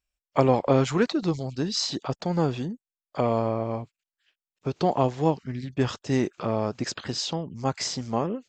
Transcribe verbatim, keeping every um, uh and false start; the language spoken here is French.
Alors, euh, je voulais te demander si, à ton avis, euh, peut-on avoir une liberté euh, d'expression maximale